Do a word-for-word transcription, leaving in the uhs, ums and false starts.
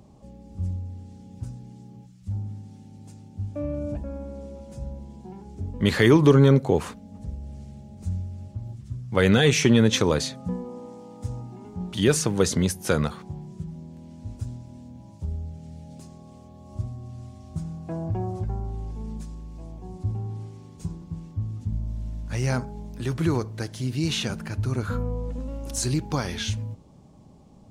Михаил Дурненков. Война еще не началась. Пьеса в восьми сценах. А я люблю вот такие вещи, от которых залипаешь.